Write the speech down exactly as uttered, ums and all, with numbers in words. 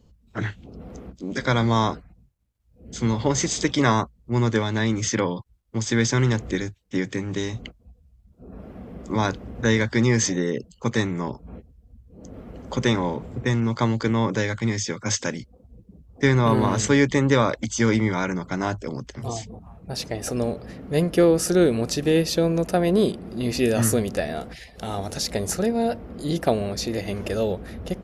だからまあ、その本質的なものではないにしろ、モチベーションになってるっていう点で、まあ、大学入試で古典の、古典を、古典の科目の大学入試を課したりっていうのはまあ、そううん。いう点では一応意味はあるのかなって思ってまあ、す。確かにその勉強するモチベーションのために入試で出すうん。みたいな。ああ、まあ確かにそれはいいかもしれへんけど、結